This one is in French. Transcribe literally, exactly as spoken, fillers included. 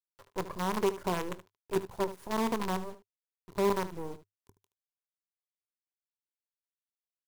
Cette grande école est profondément renouvelée.